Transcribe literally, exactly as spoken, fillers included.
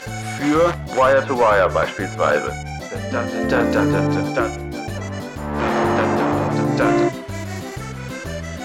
für Wire-to-Wire beispielsweise.